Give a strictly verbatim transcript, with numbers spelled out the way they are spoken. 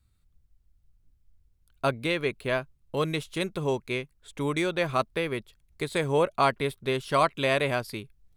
ਅੱਗੇ ਵੇਖਿਆ ਉਹ ਨਿਸ਼ਚਿੰਤ ਹੋ ਕੇ ਸਟੂਡੀਓ ਦੇ ਹਾਤੇ ਵਿਚ ਕਿਸੇ ਹੋਰ ਆਰਟਿਸਟ ਦੇ ਸ਼ਾਟ ਲੈ ਰਿਹਾ ਸੀ.